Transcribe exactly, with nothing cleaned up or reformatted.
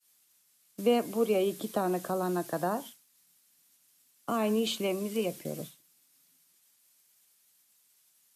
Ve buraya iki tane kalana kadar aynı işlemimizi yapıyoruz.